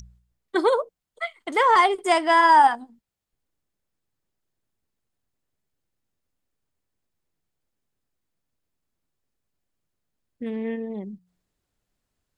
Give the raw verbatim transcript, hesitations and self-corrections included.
मतलब हर जगह। हम्म।